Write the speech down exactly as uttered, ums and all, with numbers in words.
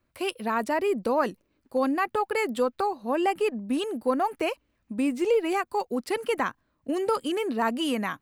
ᱠᱟᱹᱡ ᱨᱟᱡᱽᱟᱹᱨᱤ ᱫᱚᱞ ᱠᱚᱨᱱᱟᱴᱚᱠ ᱨᱮ ᱡᱚᱛᱚ ᱦᱚᱲ ᱞᱟᱹᱜᱤᱫ ᱵᱤᱱ ᱜᱚᱱᱚᱝᱛᱮ ᱵᱤᱡᱽᱞᱤ ᱨᱮᱭᱟᱜ ᱠᱚ ᱩᱪᱷᱟᱹᱱ ᱠᱮᱫᱟ ᱩᱱᱫᱚ ᱤᱧᱤᱧ ᱨᱟᱹᱜᱤ ᱮᱱᱟ ᱾